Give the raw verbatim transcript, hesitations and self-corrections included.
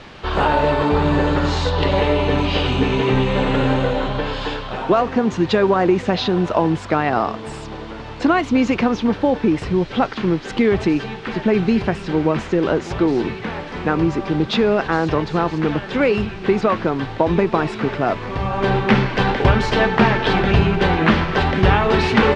Welcome to the Jo Whiley Sessions on Sky Arts. Tonight's music comes from a four-piece who were plucked from obscurity to play V Festival while still at school. Now musically mature and on to album number three, please welcome Bombay Bicycle Club. One step back, you're leaving. Now it's